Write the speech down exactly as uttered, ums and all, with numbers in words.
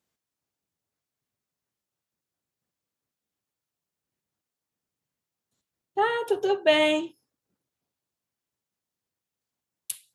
Ah, tudo bem.